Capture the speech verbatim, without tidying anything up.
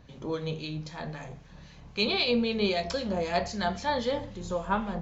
intoni eyithandayo. Ngenye imini yacinga yathi namhlanje ndizohamba